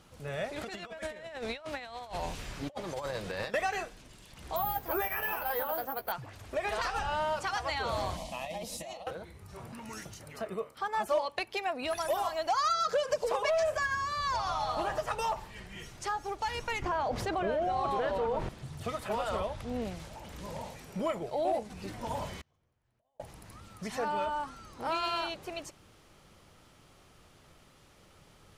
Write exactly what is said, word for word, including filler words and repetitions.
네. 이렇게 되면 위험해요. 이거는 먹어야 되는데. 레가르! 어, 잡... 레가르! 아, 잡았다, 잡았다. 레가르 잡아! 잡았네요. 나이스. 자, 이거 하나 가서... 더 뺏기면 위험한 어? 상황이었는데. 어, 그런데 공을 뺏겼어! 도대체 잡아! 자, 앞으로 빨리빨리 다 없애버려야죠. 그래도. 저격 잘 맞춰요. 음. 뭐야, 이거? 오! 위치 안 좋아요? 우리 아. 팀이